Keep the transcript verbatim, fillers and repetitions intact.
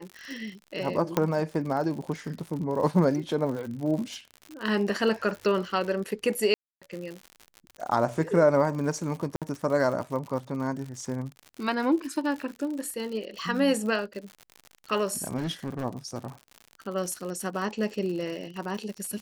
هابقى ادخل آمم انا اقفل معادي وبخشوا انتوا في المراقبة ما ليش انا ما باحبهمش. هندخّلك كرتون حاضر في الkids area كمان. على فكرة أنا واحد من الناس اللي ممكن تروح تتفرج على أفلام كرتون عادي في السينما. ما أنا ممكن أتفرج على كرتون بس يعني الحماس بقى وكده. خلاص. لأ ما ليش في الرعب بصراحة. خلاص، خلاص هابعت لك ال هابعت لك الصف